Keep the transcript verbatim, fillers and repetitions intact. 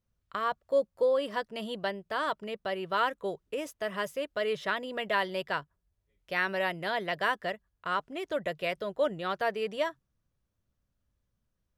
आपको कोई हक नहीं बनता अपने परिवार को इस तरह से परेशानी में डालने का। कैमरा न लगाकर आपने तो डकैतों को न्योता दे दिया।